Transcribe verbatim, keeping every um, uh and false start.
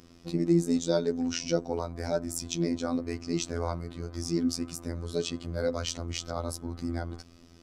T V'de izleyicilerle buluşacak olan Deha dizisi için heyecanlı bekleyiş devam ediyor. Dizi yirmi sekiz Temmuz'da çekimlere başlamıştı. Aras Bulut İynemli